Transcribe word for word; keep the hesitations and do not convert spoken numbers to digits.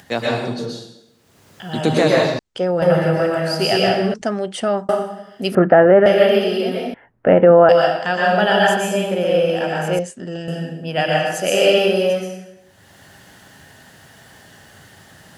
¿Qué haces? ¿Y tú qué haces? Qué bueno, qué bueno. Sí, a mí me gusta mucho disfrutar del aire libre, pero hago un balance entre a veces l- mirar las series,